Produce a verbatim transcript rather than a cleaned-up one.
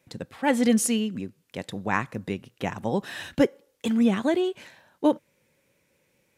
to the presidency, you get to whack a big gavel. But in reality, well,